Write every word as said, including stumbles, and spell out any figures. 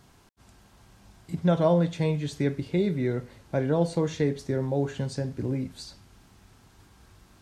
It not only changes their behavior, but it also shapes their emotions and beliefs.